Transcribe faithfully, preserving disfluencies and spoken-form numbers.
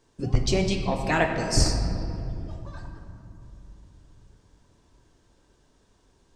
with the changing of characters.